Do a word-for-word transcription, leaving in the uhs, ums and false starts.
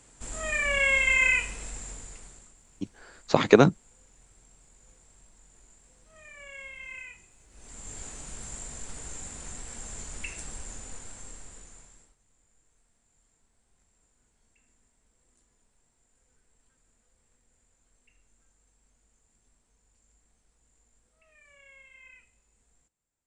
صح كده؟